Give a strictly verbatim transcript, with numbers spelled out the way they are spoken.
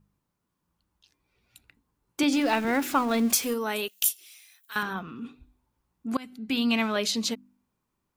Did you ever fall into like um with being in a relationship